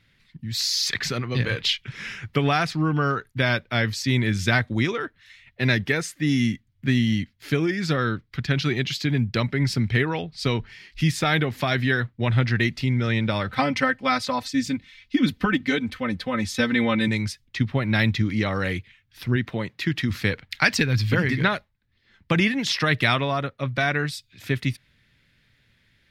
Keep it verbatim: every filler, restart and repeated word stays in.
You sick son of a yeah. bitch. The last rumor that I've seen is Zach Wheeler. And I guess the the Phillies are potentially interested in dumping some payroll. So he signed a five-year, one hundred eighteen million dollars contract last offseason. He was pretty good in twenty twenty, seventy-one innings, two point nine two E R A, three point two two F I P. I'd say that's very he did good. Not, but he didn't strike out a lot of, of batters. fifty